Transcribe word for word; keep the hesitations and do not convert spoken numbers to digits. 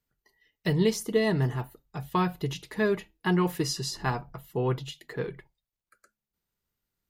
Enlisted airmen have a five-digit code and officers have a four-digit code.